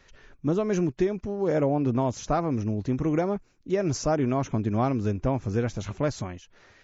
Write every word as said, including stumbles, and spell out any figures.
Mas ao mesmo tempo era onde nós estávamos no último programa e é necessário nós continuarmos então a fazer estas reflexões.